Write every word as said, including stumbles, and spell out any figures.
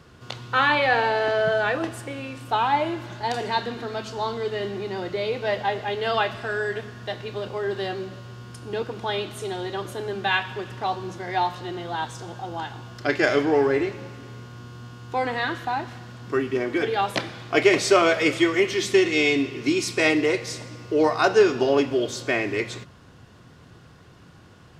I uh, I would say five. I haven't had them for much longer than, you know, a day, but I, I know I've heard that people that order them, no complaints, you know, they don't send them back with problems very often and they last a, a while. Okay, overall rating? Four and a half, five. Pretty damn good. Pretty awesome. Okay, so if you're interested in these spandex or other volleyball spandex,